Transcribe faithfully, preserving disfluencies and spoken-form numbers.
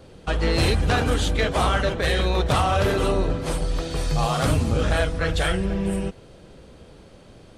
आज एक धनुष के बाण पे उतार लो, आरंभ है प्रचंड।